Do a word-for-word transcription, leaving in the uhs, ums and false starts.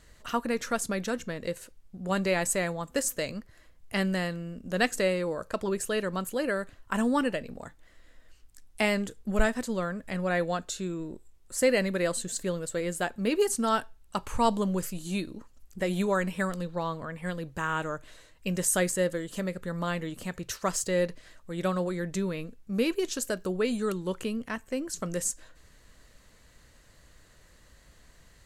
How can I trust my judgment if one day I say I want this thing, and then the next day or a couple of weeks later, months later, I don't want it anymore? And what I've had to learn, and what I want to say to anybody else who's feeling this way, is that maybe it's not a problem with you, that you are inherently wrong or inherently bad or indecisive, or you can't make up your mind, or you can't be trusted, or you don't know what you're doing. Maybe it's just that the way you're looking at things from this